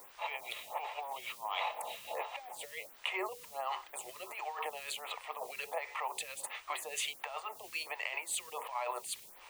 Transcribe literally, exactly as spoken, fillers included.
That's right. Caleb Brown is one of the organizers for the Winnipeg protest who says he doesn't believe in any sort of violence